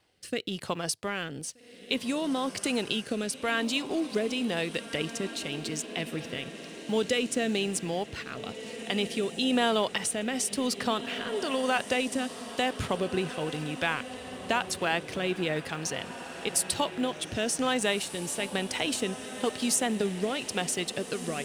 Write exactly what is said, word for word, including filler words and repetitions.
For e-commerce brands. If you're marketing an e-commerce brand, you already know that data changes everything. More data means more power. And if your email or S M S tools can't handle all that data, they're probably holding you back. That's where Klaviyo comes in. Its top-notch personalization and segmentation help you send the right message at the right